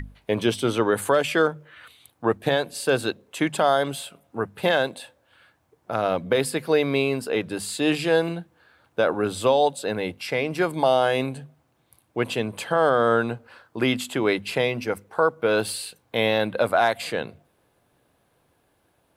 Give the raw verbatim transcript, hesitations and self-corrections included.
And just as a refresher, repent says it two times. Repent uh, basically means a decision that results in a change of mind, which in turn leads to a change of purpose and of action.